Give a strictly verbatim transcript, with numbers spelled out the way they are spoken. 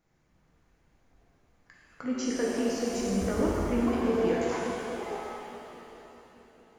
включи хоккей сочи металлург прямой эфир